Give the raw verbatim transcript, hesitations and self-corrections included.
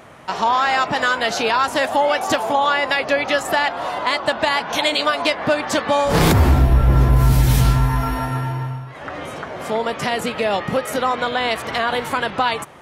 High up and under. She asks her forwards to fly, and they do just that. At the back, can anyone get boot to ball? Former Tassie girl puts it on the left, out in front of Bates.